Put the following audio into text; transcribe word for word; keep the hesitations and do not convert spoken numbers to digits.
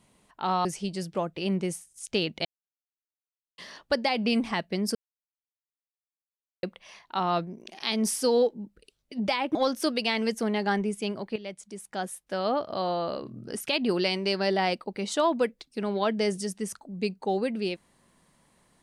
Uh, he just brought in this state. But that didn't happen. So, um, and so that also began with Sonia Gandhi saying, okay, let's discuss the uh, schedule. And they were like, okay, sure. But you know what? There's just this big COVID wave.